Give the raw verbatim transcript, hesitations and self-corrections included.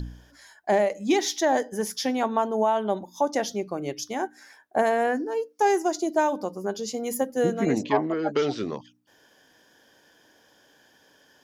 Jeszcze ze skrzynią manualną, chociaż niekoniecznie. No i to jest właśnie to auto, to znaczy się niestety... No jest benzynowy.